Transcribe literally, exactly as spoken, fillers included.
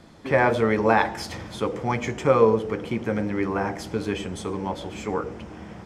Calves are relaxed, so point your toes, but keep them in the relaxed position so the muscle's shortened.